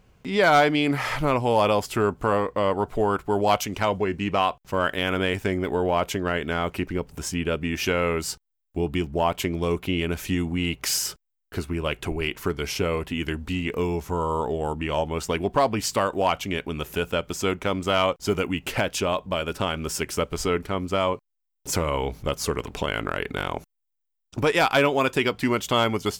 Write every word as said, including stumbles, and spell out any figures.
Yeah, I mean, not a whole lot else to rep- uh, report. We're watching Cowboy Bebop for our anime thing that we're watching right now, keeping up with the C W shows. We'll be watching Loki in a few weeks because we like to wait for the show to either be over or be almost like, we'll probably start watching it when the fifth episode comes out so that we catch up by the time the sixth episode comes out. So that's sort of the plan right now. But yeah, I don't want to take up too much time with just